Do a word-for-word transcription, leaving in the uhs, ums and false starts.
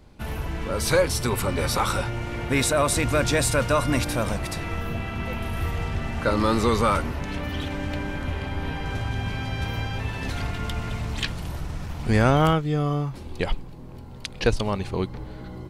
Was hältst du von der Sache? Wie es aussieht, war Jester doch nicht verrückt. Kann man so sagen. Ja, wir... Ja. Jester war nicht verrückt.